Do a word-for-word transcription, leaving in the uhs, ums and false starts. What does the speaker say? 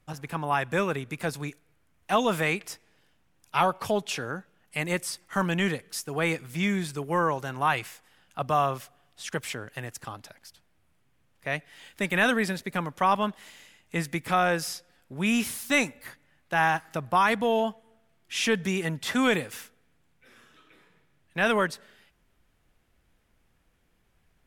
has become a liability because we elevate our culture and its hermeneutics, the way it views the world and life, above Scripture and its context. Okay? I think another reason it's become a problem is because we think that the Bible should be intuitive. In other words,